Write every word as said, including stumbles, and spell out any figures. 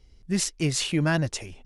This is humanity.